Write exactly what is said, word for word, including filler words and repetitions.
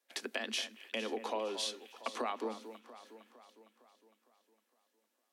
to the bench, and it will cause a problem.